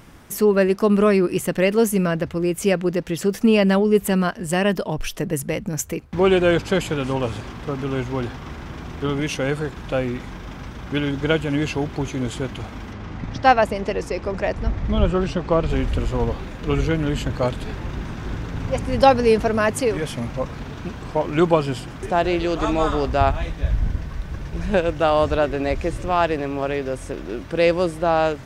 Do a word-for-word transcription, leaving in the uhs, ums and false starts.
su u velikom broju i sa predlozima da policija bude prisutnija na ulicama zarad opšte bezbednosti. Bolje da još češće da dolaze, to je bilo još bolje. Bilo više efekta i bili građani više upućeni u sve to. Šta vas interesuje konkretno? Mene za lične karte interesovalo, produženje lične karte. Jeste li dobili informaciju? Jesam, ljubazni su. Stariji ljudi mogu da, da odrade neke stvari, ne moraju da se prevoz da